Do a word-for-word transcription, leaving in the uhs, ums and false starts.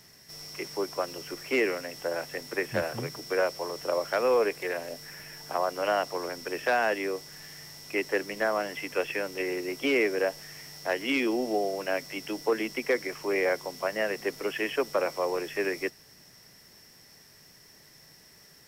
que fue cuando surgieron estas empresas uh-huh. recuperadas por los trabajadores, que eran abandonadas por los empresarios, que terminaban en situación de, de quiebra. Allí hubo una actitud política que fue acompañar este proceso para favorecer el que